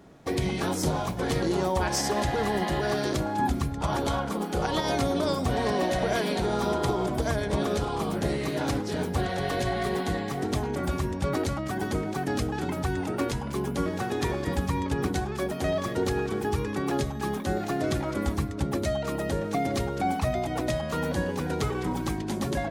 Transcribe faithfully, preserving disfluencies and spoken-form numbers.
èèyàn sọ pé èèyàn wá sọ pé mo pẹ́ ọlọ́run ló ọlọ́run ló mú pẹ́ ló kó pẹ́ ló lórí àjẹpẹ́.